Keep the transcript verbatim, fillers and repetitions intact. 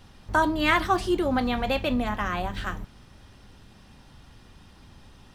ตอนนี้เท่าที่ดูมันยังไม่ได้เป็นเนื้อร้ายอะค่ะ